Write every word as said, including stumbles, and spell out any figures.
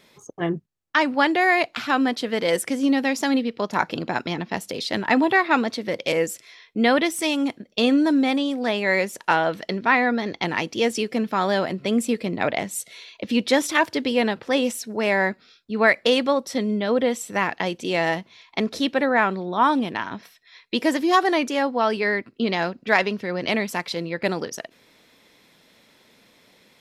Fine. I wonder how much of it is, because, you know, there's so many people talking about manifestation. I wonder how much of it is noticing in the many layers of environment and ideas you can follow and things you can notice. If you just have to be in a place where you are able to notice that idea and keep it around long enough, because if you have an idea while you're, you know, driving through an intersection, you're going to lose it.